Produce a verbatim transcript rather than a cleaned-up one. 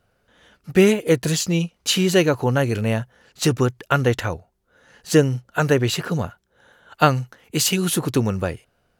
बे एड्रेसनि थि जायगाखौ नागिरनाया जोबोद आन्दायथाव। जों आन्दायबायसो खोमा। आं एसे उसु-खुथु मोनबाय।